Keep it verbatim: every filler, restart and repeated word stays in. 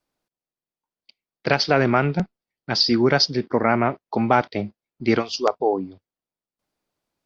Tras la demanda, las figuras del programa Combate dieron su apoyo.